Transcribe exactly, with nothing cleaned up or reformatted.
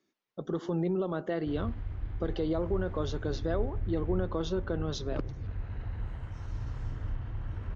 Aprofundim la matèria, perquè hi ha alguna cosa que es veu i alguna cosa que no es veu.